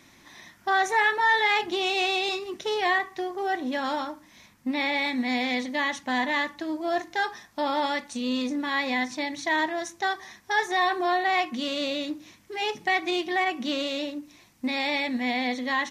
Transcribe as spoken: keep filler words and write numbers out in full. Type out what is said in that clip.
Az ám a legény, ki átugorja, Nemes Gáspár átugorta, a csizmáját sem sározta, az ám a legény, mégpedig legény, Nemes Gáspár